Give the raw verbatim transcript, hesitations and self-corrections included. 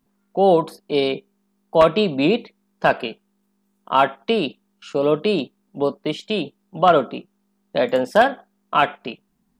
Quotes এ কটি bit থাকে? আটটি, ষোলোটি, বত্রিশটি, বারোটি। রাইট অ্যান্সার আটটি।